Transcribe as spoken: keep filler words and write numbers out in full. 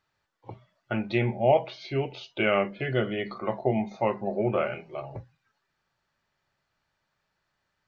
An dem Ort führt der Pilgerweg Loccum–Volkenroda entlang.